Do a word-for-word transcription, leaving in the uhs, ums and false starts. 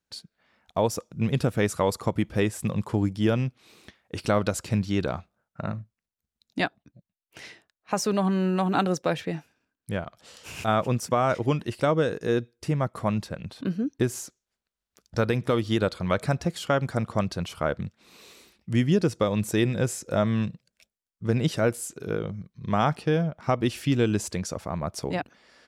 aus dem Interface raus copy-pasten und korrigieren. Ich glaube, das kennt jeder. Ja. ja. Hast du noch ein, noch ein anderes Beispiel? Ja, äh, und zwar rund, ich glaube, äh, Thema Content mhm. ist, da denkt, glaube ich, jeder dran, weil kann Text schreiben, kann Content schreiben. Wie wir das bei uns sehen ist, ähm, wenn ich als äh, Marke habe ich viele Listings auf Amazon. Ja.